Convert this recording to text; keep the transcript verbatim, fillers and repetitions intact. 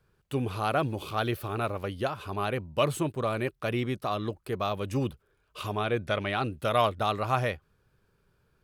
تمہارا مخالفانہ رویہ ہمارے برسوں پرانے قریبی تعلق کے باوجود ہمارے درمیان دراڑ ڈال رہا ہے۔